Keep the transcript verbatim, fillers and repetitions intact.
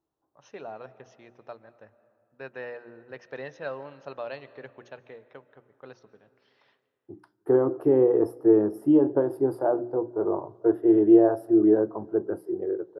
Ah, sí, la verdad es que sí, totalmente. Desde el- la experiencia de un salvadoreño, quiero escuchar qué, qué- qué- cuál es tu opinión. Creo que este, sí, el precio es alto, pero preferiría si hubiera completa sin libertad.